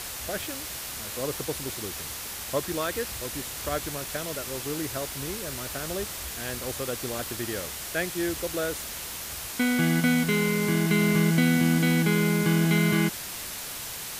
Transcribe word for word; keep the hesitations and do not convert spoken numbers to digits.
question? Right, well, it's a possible solution. Hope you like it. Hope you subscribe to my channel. That will really help me and my family. And also that you like the video. Thank you. God bless.